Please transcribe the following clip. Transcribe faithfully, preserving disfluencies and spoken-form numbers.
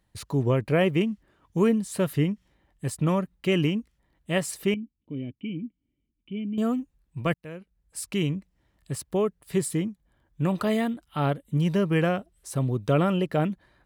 scuba ᱰᱟᱭᱵᱷᱤᱝ, ᱩᱭᱤᱱᱰᱥᱟᱨᱯᱷᱤᱝ, snorkelling, ᱮᱥᱯᱷᱤᱜᱽ, ᱠᱟᱭᱟকিᱝ, ᱠᱮᱱᱳᱭᱤᱝ, water skiing, sport ᱯᱷᱤᱥᱤᱝ, ᱱᱳᱠᱟᱭᱚᱱ ᱟᱨ ᱧᱤᱫᱟᱹ ᱵᱮᱲᱟ ᱥᱟᱹᱢᱩᱫ ᱫᱟᱲᱟᱱ ᱞᱮᱠᱟᱱ